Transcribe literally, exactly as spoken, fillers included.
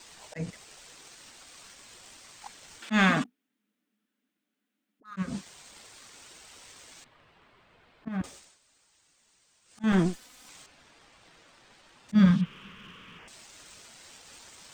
はい。うん。うん。うん。うん。うん。